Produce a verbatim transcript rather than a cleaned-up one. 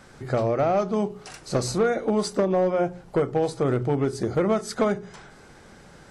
kao radu za sve ustanove koje postoje u Republici Hrvatskoj